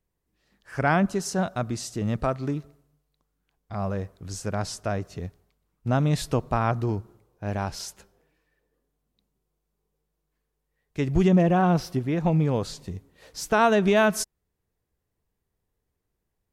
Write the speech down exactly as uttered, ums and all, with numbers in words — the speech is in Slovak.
Chráňte sa, aby ste nepadli, ale vzrastajte. Namiesto pádu rast. Keď budeme rásť v jeho milosti, stále viac